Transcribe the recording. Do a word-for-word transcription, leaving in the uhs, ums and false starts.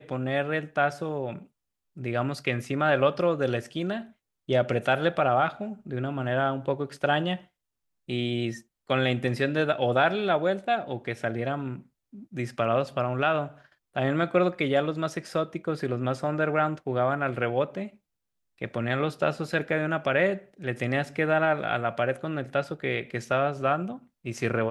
poner el tazo, digamos que encima del otro de la esquina y apretarle para abajo de una manera un poco extraña y con la intención de o darle la vuelta o que salieran disparados para un lado. También me acuerdo que ya los más exóticos y los más underground jugaban al rebote, que ponían los tazos cerca de una pared, le tenías que dar a, a la pared con el tazo que, que estabas dando y si rebotaba